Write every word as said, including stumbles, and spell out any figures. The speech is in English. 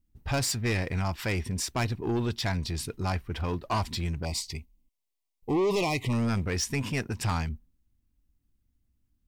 persevere in our faith in spite of all the challenges that life would hold after university. All that I can remember is thinking at the time,